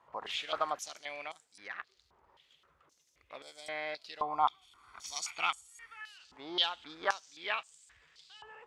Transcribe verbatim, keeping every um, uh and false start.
Riuscirò ad ammazzarne uno? Yeah. Vabbè, beh, tiro una vostra. Via, via, via.